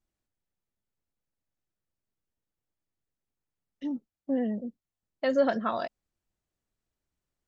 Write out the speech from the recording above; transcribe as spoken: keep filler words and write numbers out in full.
嗯，但是很好哎。